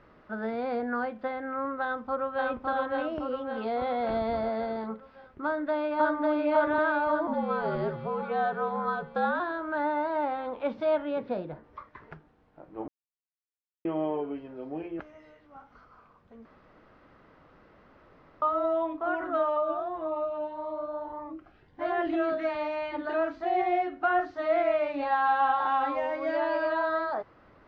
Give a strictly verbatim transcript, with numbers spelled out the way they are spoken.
De noite não dá por bem para ninguém. Mandei a mulher ao folharam-a também. Esta é a Riacheira. Do Moinho, do Moinho. Um cordão, ali dentro se passeia. Ai, ai, ai.